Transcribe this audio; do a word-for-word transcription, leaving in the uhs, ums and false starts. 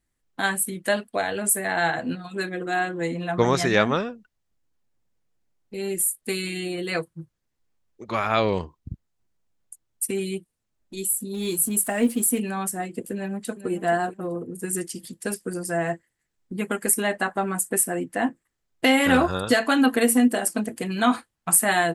Así tal cual, o sea, no, de verdad, güey, en la ¿Cómo se mañana, llama? este, Leo, Guau. sí, y sí, sí está difícil, ¿no? O sea, hay que tener mucho cuidado desde chiquitos, pues, o sea, yo creo que es la etapa más pesadita, pero Ajá. ya cuando crecen te das cuenta que no, o sea,